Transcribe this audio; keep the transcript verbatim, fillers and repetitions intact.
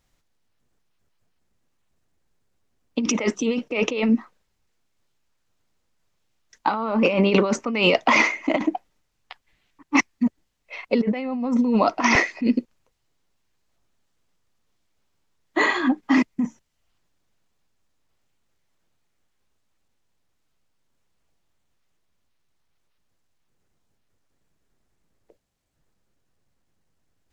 انتي ترتيبك كام؟ اه يعني الوسطانية. اللي دايما مظلومة.